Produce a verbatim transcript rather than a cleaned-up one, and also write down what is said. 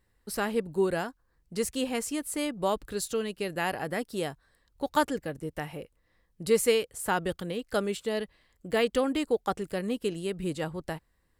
صاحب گورا، جس کی حیثیت سے باب کرسٹو نے کردار ادا کیا، کو قتل کر دیتا ہے، جسے سابق نے کمشنر گائیٹونڈے کو قتل کرنے کے لیے بھیجا ہوتا ہے۔